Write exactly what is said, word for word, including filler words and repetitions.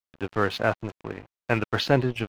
diverse ethnically, and the percentage of